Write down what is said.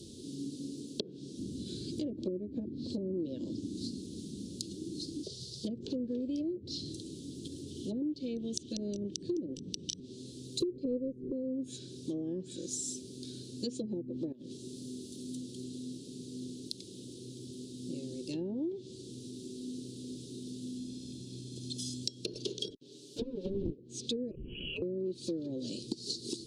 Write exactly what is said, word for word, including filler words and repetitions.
and a quarter cup cornmeal. Next ingredient, one tablespoon cumin, two tablespoons molasses. This will help it brown. There we go. And stir it very thoroughly.